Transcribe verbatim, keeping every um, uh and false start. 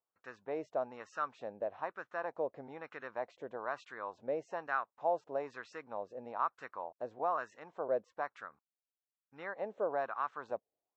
is based on the assumption that hypothetical communicative extraterrestrials may send out pulsed laser signals in the optical, as well as infrared spectrum. Near-infrared offers a